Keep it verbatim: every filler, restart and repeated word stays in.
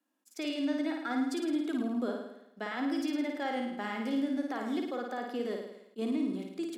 ചെയ്യുന്നതിന് അഞ്ചു മിനിറ്റ് മുമ്പ് ബാങ്ക് ജീവനക്കാരൻ ബാങ്കിൽ നിന്ന് തള്ളി പുറത്താക്കിയത് എന്നെ ഞെട്ടിച്ചു.